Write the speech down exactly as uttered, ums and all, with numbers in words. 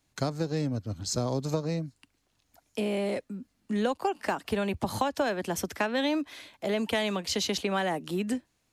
קאברים, את מכניסה עוד דברים? לא כל כך, כאילו אני פחות אוהבת לעשות קאברים, אלא אם כן אני מרגישה שיש לי מה להגיד,